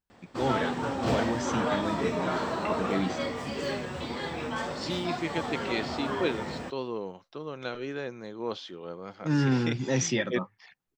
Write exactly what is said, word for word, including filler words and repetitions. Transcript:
que cobra, o algo así, tengo entendido, por lo que he visto. Sí, fíjate que sí, pues todo, todo en la vida es negocio, ¿verdad? Así, Mm, es eh, cierto.